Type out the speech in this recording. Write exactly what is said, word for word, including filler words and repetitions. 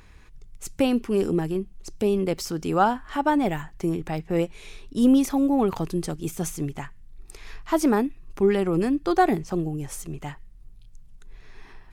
스페인풍의 음악인 스페인 랩소디와 하바네라 등을 발표해 이미 성공을 거둔 적이 있었습니다. 하지만 볼레로는 또 다른 성공이었습니다.